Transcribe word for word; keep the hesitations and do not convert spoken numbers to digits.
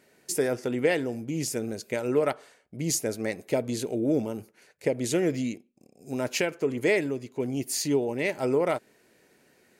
di alto livello, un businessman che allora businessman che ha bisogno, o woman che ha bisogno di un certo livello di cognizione, allora